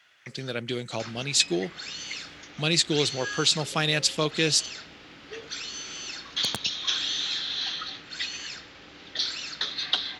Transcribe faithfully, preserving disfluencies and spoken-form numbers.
something that I'm doing called Money School. Money School is more personal finance focused.